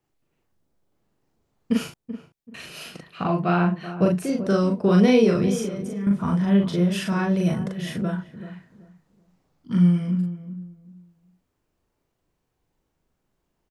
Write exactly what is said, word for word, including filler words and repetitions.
好吧，我记得国内有一些健身房，它是直接刷脸的，是吧？嗯。